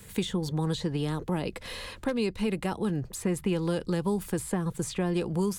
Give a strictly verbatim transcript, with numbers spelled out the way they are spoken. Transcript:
officials monitor the outbreak. Premier Peter Gutwein says the alert level for South Australia will